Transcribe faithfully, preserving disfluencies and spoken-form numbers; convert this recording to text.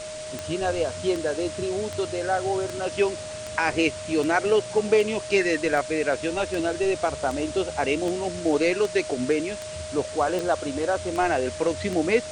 Oficina de Hacienda, de Tributos de la Gobernación, a gestionar los convenios que desde la Federación Nacional de Departamentos haremos unos modelos de convenios, los cuales la primera semana del próximo mes